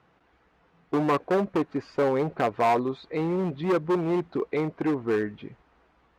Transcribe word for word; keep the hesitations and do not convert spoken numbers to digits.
Uma competição em cavalos em um dia bonito entre o verde.